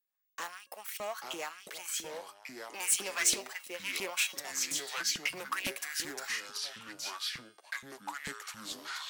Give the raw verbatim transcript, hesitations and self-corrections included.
à mon confort et à mon plaisir. Mes innovations préférées réenchantées ainsi que me connectent aux autres.